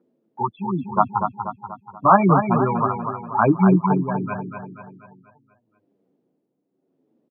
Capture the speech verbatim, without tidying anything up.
ご注意ください。前の車両は大変混み合います。